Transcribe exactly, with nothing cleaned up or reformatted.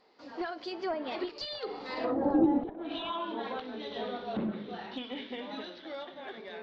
No, keep doing it. His girlfriend again.